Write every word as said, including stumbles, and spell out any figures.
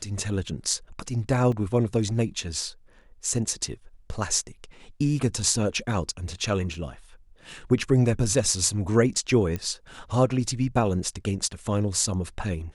intelligence, but endowed with one of those natures, sensitive, plastic, eager to search out and to challenge life, which bring their possessors some great joys, hardly to be balanced against a final sum of pain.